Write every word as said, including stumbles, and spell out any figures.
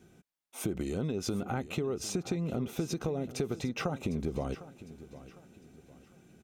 Fibion is an accurate sitting and physical activity tracking device.